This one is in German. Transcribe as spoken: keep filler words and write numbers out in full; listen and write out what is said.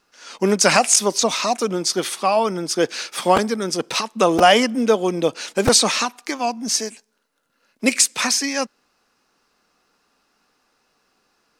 Und unser Herz wird so hart und unsere Frauen, unsere Freunde, unsere Partner leiden darunter, weil wir so hart geworden sind. Nichts passiert.